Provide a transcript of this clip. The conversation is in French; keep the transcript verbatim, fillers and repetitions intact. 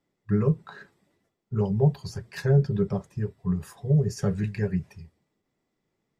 Bloch leur montre sa crainte de partir pour le front et sa vulgarité.